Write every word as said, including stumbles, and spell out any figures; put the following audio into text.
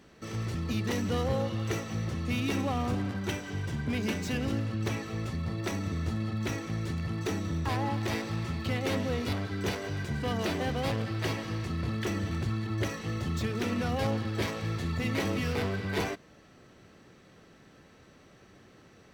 Even though you want me to, I can't wait forever to know if you